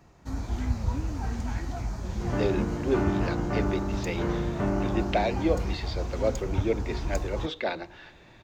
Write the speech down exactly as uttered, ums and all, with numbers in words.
del duemilaventisei. Nel dettaglio, i sessantaquattro milioni destinati alla Toscana